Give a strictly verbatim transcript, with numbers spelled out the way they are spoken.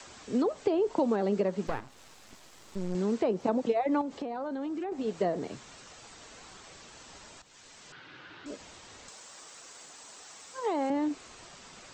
não tem como ela engravidar. Não tem. Se a mulher não quer, ela não engravida, né? É.